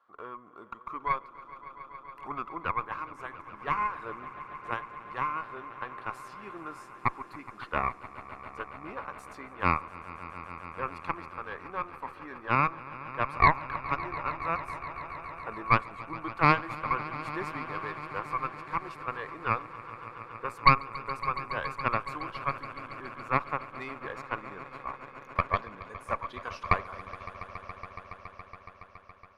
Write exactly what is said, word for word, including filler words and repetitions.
ähm, gekümmert und und und, aber wir haben seit Jahren, seit Jahren ein grassierendes Apothekensterben. Seit mehr als zehn Jahren. Ja, und ich kann mich daran erinnern, vor vielen Jahren gab es auch einen Kampagnenansatz, an dem war ich nicht unbeteiligt, aber nicht deswegen erwähne ich das, sondern ich kann mich daran erinnern, dass man, dass man in der Eskalationsstrategie gesagt hat, nee, wir eskalieren nicht weiter. Wann war denn der letzte Apothekerstreik eigentlich?